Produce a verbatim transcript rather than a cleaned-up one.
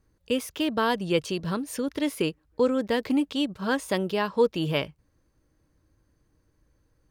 इसके बाद यचिभम् सूत्र से ऊरुदघ्न की भ संज्ञा होती है।